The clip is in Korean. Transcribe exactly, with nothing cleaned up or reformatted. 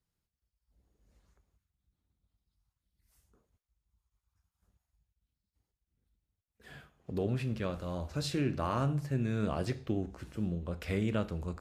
너무 신기하다. 사실 나한테는 아직도 그 좀 뭔가 게이라던가